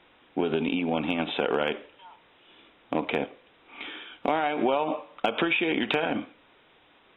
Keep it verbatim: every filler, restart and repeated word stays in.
with an E one handset, right? Okay. All right, well, I appreciate your time.